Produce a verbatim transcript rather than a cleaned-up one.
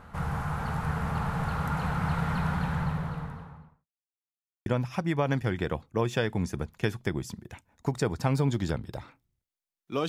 이런 합의와는 별개로 러시아의 공습은 계속되고 있습니다. 국제부 장성주 기자입니다.